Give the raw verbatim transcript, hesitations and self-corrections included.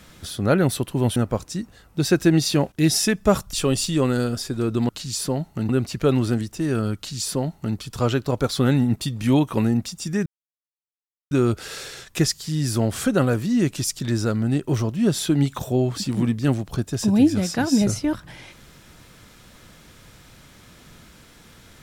Et on se retrouve en une partie de cette émission. Et c'est parti. Ici, on essaie de demander qui ils sont. On demande un petit peu à nos invités euh, qui ils sont. Une petite trajectoire personnelle, une petite bio, qu'on ait une petite idée de qu'est-ce qu'ils ont fait dans la vie et qu'est-ce qui les a menés aujourd'hui à ce micro. Si vous voulez bien vous prêter à cet oui, exercice. Oui, d'accord, bien sûr.